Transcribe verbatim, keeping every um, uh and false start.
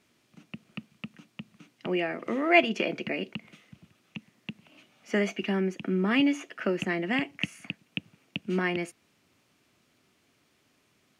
And we are ready to integrate. So this becomes minus cosine of x minus